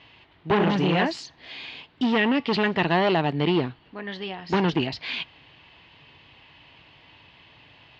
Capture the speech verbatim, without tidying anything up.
Buenos días. Y Ana, que es la encargada de la lavandería. Buenos días. Buenos días.